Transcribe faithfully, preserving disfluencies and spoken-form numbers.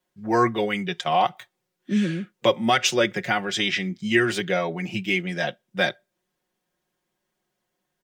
we're going to talk. Mm-hmm. But much like the conversation years ago when he gave me that that